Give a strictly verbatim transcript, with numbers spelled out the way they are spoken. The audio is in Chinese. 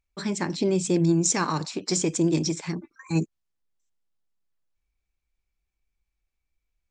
我很想去那些名校啊，去这些景点去参观。